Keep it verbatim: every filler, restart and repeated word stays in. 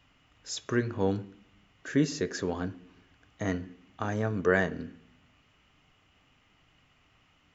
Spring Home, three six one, and Ayam Brand.